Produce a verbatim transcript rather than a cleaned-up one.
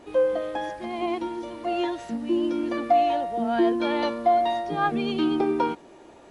Spins the wheel, swings the wheel while their foot's stirring.